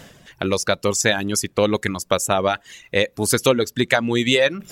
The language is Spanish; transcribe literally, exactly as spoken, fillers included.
a los catorce años y todo lo que nos pasaba, eh, pues esto lo explica muy bien.